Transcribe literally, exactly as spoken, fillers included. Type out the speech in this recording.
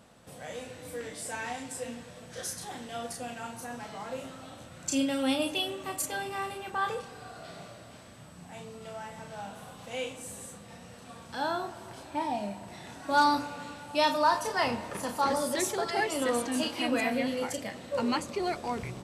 right, for science and just to know what's going on inside my body. Do you know anything that's going on in your body? I know I have a face. Okay. Well, you have a lot to learn, so follow this button and it will take you wherever you need to go. A muscular organ.